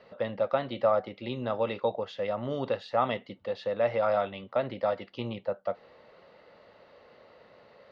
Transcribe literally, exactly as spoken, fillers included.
enda kandidaadid linnavolikogusse ja muudesse ametitesse lähiajal ning kandidaadid kinnitada